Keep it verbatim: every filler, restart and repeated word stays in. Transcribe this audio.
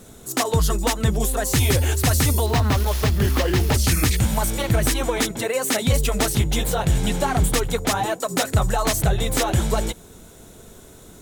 Положен главный вуз России. Спасибо Ломоносов Михаил Васильевич. В Москве красиво и интересно, есть чем восхититься. Недаром стольких поэтов вдохновляла столица. Влади...